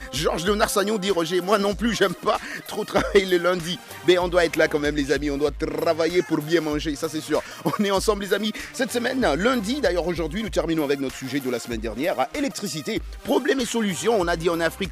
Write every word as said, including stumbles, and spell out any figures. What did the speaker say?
Georges de Narsagnon dit Roger, moi non plus, j'aime pas trop travailler le lundi. Mais on doit être là quand même les amis, on doit travailler pour bien manger, ça c'est sûr. On est ensemble les amis cette semaine, lundi. D'ailleurs aujourd'hui nous terminons avec notre sujet de la semaine dernière, électricité, problèmes et solutions. On a dit en Afrique